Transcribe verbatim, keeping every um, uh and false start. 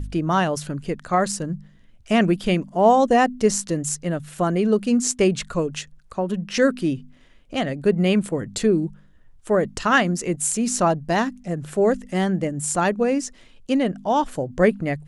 fifty miles from Kit Carson, and we came all that distance in a funny-looking stagecoach called a jerky, and a good name for it, too, for at times it seesawed back and forth and then sideways in an awful breakneck